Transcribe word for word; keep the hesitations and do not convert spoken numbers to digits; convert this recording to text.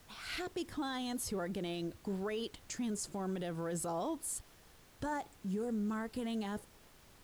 happy clients who are getting great transformative results, but your marketing